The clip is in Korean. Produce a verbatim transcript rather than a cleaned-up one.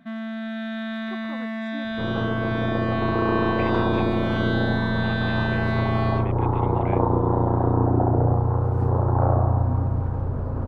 스토커가